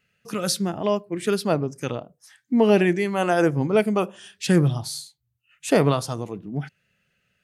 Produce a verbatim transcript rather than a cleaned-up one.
اذكر اسماء الله اكبر وش الاسماء بذكرها مغردين ما نعرفهم لكن شيء بالهاص شيء بالهاص هذا الرجل